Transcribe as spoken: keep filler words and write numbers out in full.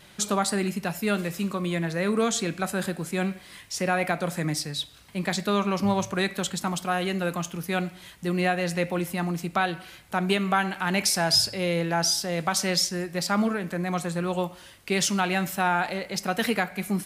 Esto base de licitación de cinco millones de euros y el plazo de ejecución será de catorce meses. En casi todos los nuevos proyectos que estamos trayendo de construcción de unidades de policía municipal también van anexas eh, las eh, bases de SAMUR. Entendemos desde luego que es una alianza eh, estratégica que funciona.